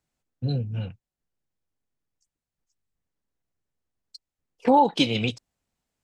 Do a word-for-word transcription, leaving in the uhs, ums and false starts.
うんうん。狂気にみ